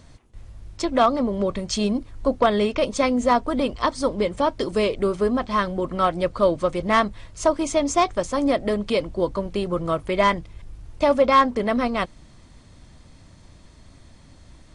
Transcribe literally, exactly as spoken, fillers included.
Trước đó ngày một tháng chín, Cục Quản lý Cạnh tranh ra quyết định áp dụng biện pháp tự vệ đối với mặt hàng bột ngọt nhập khẩu vào Việt Nam sau khi xem xét và xác nhận đơn kiện của công ty bột ngọt Vedan. Theo Vedan, từ năm hai nghìn